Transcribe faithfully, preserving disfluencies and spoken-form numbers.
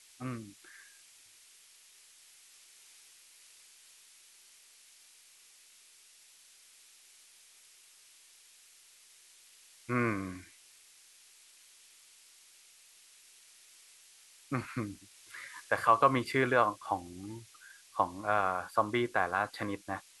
อืมอืมอืมแต่เขาก็มีชื่อเรื่องของของเอ่อซอมบี้แต่ละชนิดนะ